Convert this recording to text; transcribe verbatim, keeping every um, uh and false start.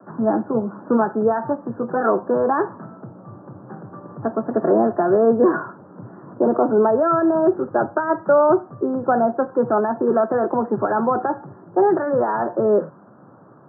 Vean su, su maquillaje, es súper rockera. Esta cosa que trae en el cabello. Tiene con sus mayones, sus zapatos y con estos que son así, lo hace ver como si fueran botas, pero en realidad eh,